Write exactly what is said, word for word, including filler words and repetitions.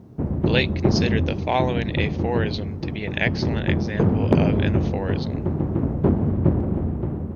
Blake considered the following aphorism to be an excellent example of an aphorism.